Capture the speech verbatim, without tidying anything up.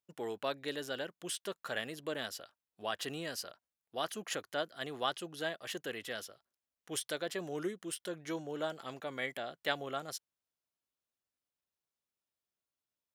पळोवपाक गेलें जाल्यार पुस्तक खऱ्यांनीच बरें आसा, वाचनीय आसा, वाचूंक शकतात आनी वाचूंक जाय अशे तरेचें आसा. पुस्तकाचें मोलूय पुस्तक ज्यो मोलान आमकां मेळटा त्या मोलान आसना.